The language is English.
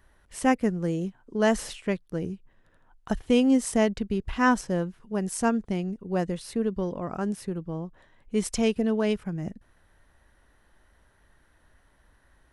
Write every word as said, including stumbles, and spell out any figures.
Secondly, less strictly, a thing is said to be passive when something, whether suitable or unsuitable, is taken away from it.